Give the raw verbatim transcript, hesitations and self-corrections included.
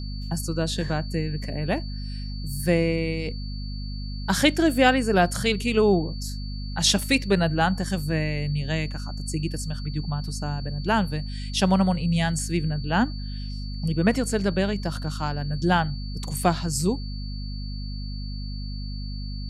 אז תודה שבאת וכאלה. והכי טריוויאלי זה להתחיל כאילו, השפיט בנדל"ן, תכף נראה ככה, תציגי את עצמך בדיוק מה את עושה בנדל"ן, ויש המון המון עניין סביב נדל"ן. אני באמת ארצה לדבר איתך ככה על הנדל"ן בתקופה הזו.